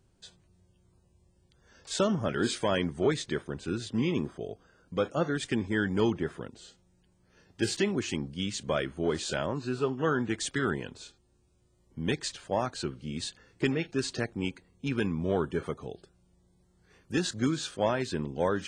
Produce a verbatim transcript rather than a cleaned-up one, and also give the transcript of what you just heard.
Some hunters find voice differences meaningful, but others can hear no difference. Distinguishing geese by voice sounds is a learned experience. Mixed flocks of geese can make this technique even more difficult. This goose flies in large